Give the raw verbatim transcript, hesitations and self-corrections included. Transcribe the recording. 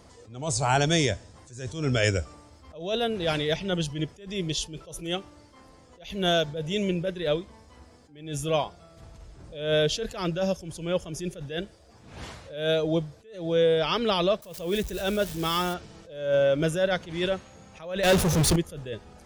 ان مصر عالميه في زيتون المائده. اولا يعني احنا مش بنبتدي مش من التصنيع، احنا بادئين من بدري قوي من الزراعه. آه شركه عندها خمسمائة وخمسين فدان، آه وعامله علاقه طويله الامد مع آه مزارع كبيره حوالي ألف وخمسمائة فدان.